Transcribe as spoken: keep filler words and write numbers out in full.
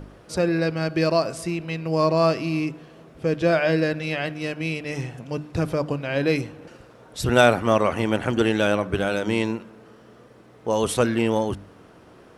سلم برأسي من ورائي فجعلني عن يمينه متفق عليه. بسم الله الرحمن الرحيم. الحمد لله رب العالمين، وأصلي وأسلم